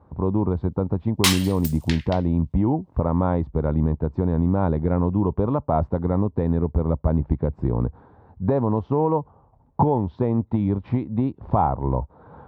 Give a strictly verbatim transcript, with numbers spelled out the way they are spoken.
produrre settantacinque milioni di quintali in più fra mais per alimentazione animale, grano duro per la pasta, grano tenero per la panificazione. Devono solo consentirci di farlo.